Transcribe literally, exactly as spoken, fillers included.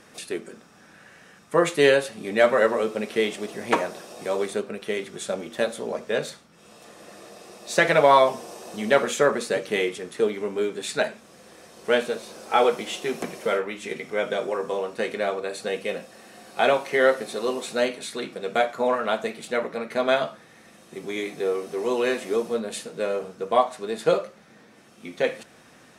stupid. First is, you never ever open a cage with your hand. You always open a cage with some utensil like this. Second of all, you never service that cage until you remove the snake. For instance, I would be stupid to try to reach in and grab that water bowl and take it out with that snake in it. I don't care if it's a little snake asleep in the back corner and I think it's never going to come out. We, the, the rule is you open the, the, the box with this hook, you take